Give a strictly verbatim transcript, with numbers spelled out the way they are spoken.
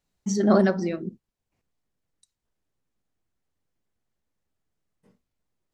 Es una buena opción.